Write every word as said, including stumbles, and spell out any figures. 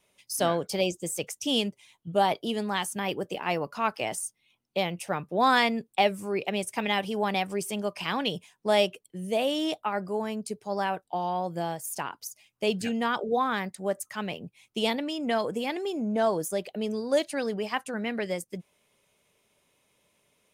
So yeah. Today's the sixteenth, but even last night with the Iowa caucus and Trump won every, I mean, it's coming out, he won every single county. Like they are going to pull out all the stops. They do yeah. not want what's coming. The enemy know, the enemy knows, like, I mean, literally we have to remember this. The